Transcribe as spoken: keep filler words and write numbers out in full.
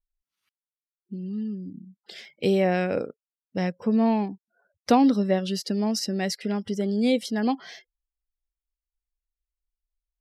Mmh. Et euh, bah, comment tendre vers justement ce masculin plus aligné et finalement